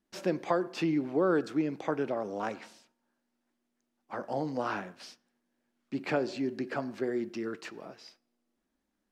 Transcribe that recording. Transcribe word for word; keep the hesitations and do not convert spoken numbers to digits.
just impart to you words, we imparted our life, our own lives, because you had become very dear to us.